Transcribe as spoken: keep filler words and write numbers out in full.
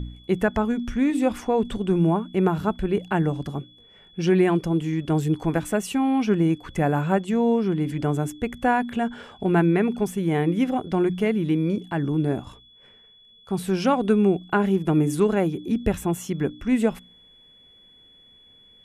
est apparu plusieurs fois autour de moi et m'a rappelé à l'ordre. Je l'ai entendu dans une conversation, je l'ai écouté à la radio, je l'ai vu dans un spectacle, on m'a même conseillé un livre dans lequel il est mis à l'honneur. Quand ce genre de mots arrive dans mes oreilles hypersensibles plusieurs fois,